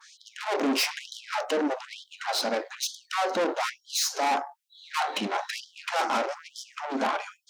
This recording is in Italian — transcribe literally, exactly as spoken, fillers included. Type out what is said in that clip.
Il nuovo principio della termodinamica sarebbe ispirato da Isaac Asimov a livello secondario.